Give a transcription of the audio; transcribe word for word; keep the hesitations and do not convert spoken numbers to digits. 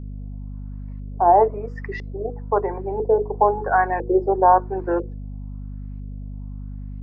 All dies geschieht vor dem Hintergrund einer desolaten Wirtschaft.